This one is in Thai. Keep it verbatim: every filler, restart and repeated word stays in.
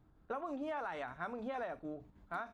แล้วมึงเหี้ยอะไรอ่ะฮะมึงเหี้ยอะไรอ่ะกูฮะ